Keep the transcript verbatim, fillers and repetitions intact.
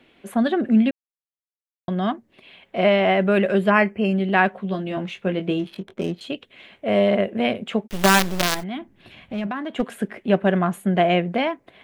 Sanırım ünlü onu. Eee, böyle özel peynirler kullanıyormuş böyle değişik değişik, eee, ve çok güzeldi yani. Eee, ben de çok sık yaparım aslında evde.